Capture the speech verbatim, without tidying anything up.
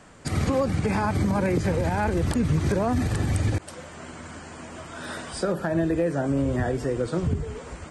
कस्तो देहातमा रहेछ यार यति भित्र। सो फाइनली गाइज हामी आइसकेको छौँ